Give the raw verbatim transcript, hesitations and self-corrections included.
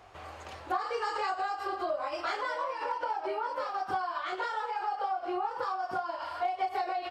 जाती जाती अपराध होतो अंधार हे होतो दिवस आवत अंधार हे होतो दिवस आवत